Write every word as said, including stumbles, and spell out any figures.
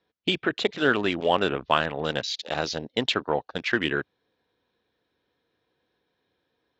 He particularly wanted a violinist as an integral contributor.